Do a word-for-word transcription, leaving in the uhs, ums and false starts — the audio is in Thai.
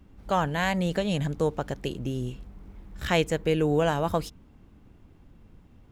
ก่อนหน้านี้ก็ยังทำตัวปกติดีใครจะไปรู้ล่ะว่าเขา